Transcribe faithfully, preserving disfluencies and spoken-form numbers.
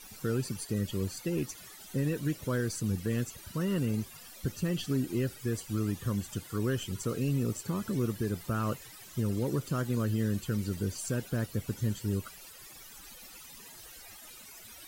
fairly substantial estates, and it requires some advanced planning, potentially, if this really comes to fruition. So, Amy, let's talk a little bit about, you know, what we're talking about here in terms of the setback that potentially occurs.